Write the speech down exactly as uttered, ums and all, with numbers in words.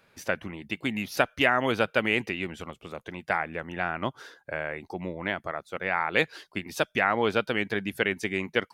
Stati Uniti, quindi sappiamo esattamente, io mi sono sposato in Italia, a Milano, eh, in comune, a Palazzo Reale, quindi sappiamo esattamente le differenze che intercorrono